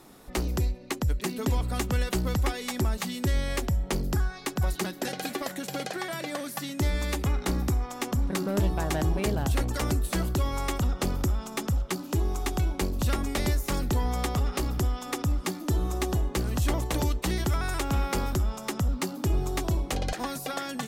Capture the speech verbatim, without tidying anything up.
Depuis te voir quand je me lève, je peux pas imaginer. Passe ma tête, tu crois que je peux plus aller au ciné. Promoted by Manuela. Je compte sur toi. Jamais sans toi. Un jour tout ira. On s'ennuie.